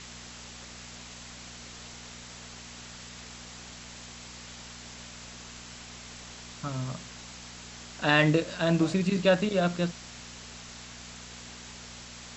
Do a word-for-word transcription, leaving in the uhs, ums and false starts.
हाँ। And and दूसरी चीज़ क्या थी आप क्या